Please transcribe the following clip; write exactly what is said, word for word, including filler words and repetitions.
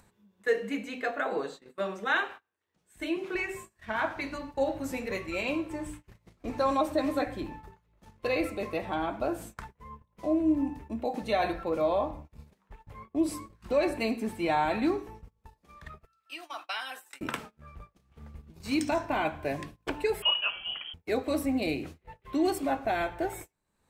de dica para hoje. Vamos lá? Simples, rápido, poucos ingredientes. Então nós temos aqui três beterrabas, um, um pouco de alho poró, uns dois dentes de alho e uma base de batata. O que eu fiz? Eu cozinhei duas batatas